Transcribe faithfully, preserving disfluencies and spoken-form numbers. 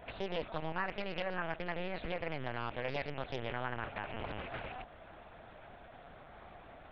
Sí, que como marquen y queden la narrativa de ella sería tremendo. No, pero ya es imposible, no van a marcar.